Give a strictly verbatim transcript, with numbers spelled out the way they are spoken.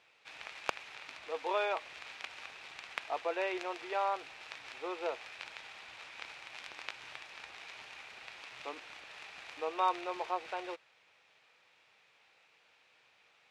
De breur. Appelé inondian Joseph. Mijn mam, mijn mam gaat het eindelijk.